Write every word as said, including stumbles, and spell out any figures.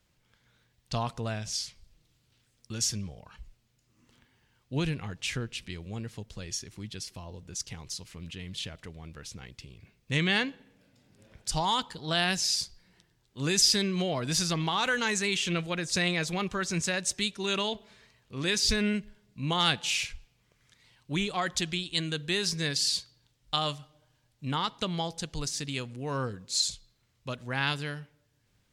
Talk less, listen more. Wouldn't our church be a wonderful place if we just followed this counsel from James chapter one, verse nineteen? Amen? Talk less, listen more. This is a modernization of what it's saying. As one person said, speak little, listen much. We are to be in the business of not the multiplicity of words, but rather